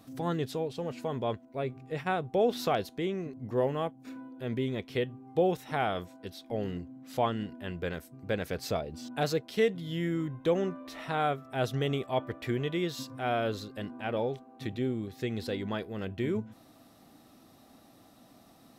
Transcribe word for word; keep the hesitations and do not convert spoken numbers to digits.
fun. It's all so much fun, but like it had both sides. Being grown up and being a kid both have its own fun and benef benefit sides. As a kid, you don't have as many opportunities as an adult to do things that you might want to do.